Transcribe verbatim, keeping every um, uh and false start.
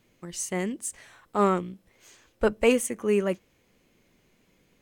more sense. Um, but basically, like,